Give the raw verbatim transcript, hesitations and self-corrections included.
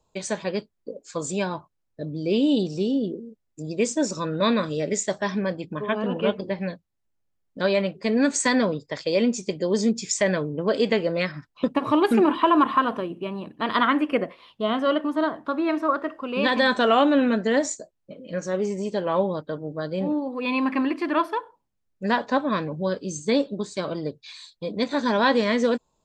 بيحصل حاجات فظيعة. طب ليه ليه؟ دي لسه صغننة، هي لسه فاهمة، دي في مرحلة صغيرة المراهقة ده جدا. احنا. اه يعني كأننا في ثانوي، تخيلي انت تتجوزي وانت في ثانوي، اللي هو ايه ده يا جماعة؟ طب خلصي مرحلة مرحلة طيب، يعني انا انا عندي كده. يعني عايزة اقول لك مثلا طبيعي مثلا وقت الكلية لا ده كان. انا طلعوها من المدرسة، يعني انا صاحبتي دي طلعوها، طب وبعدين؟ اوه، يعني ما كملتش دراسة. لا طبعا، هو ازاي؟ بصي هقول لك، نضحك على بعض، يعني عايزه اقول